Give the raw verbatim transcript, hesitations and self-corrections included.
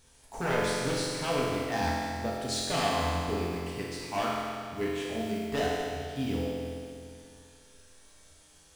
Of course, this cowardly act left a scar on Billy the Kid's heart, which only death could heal.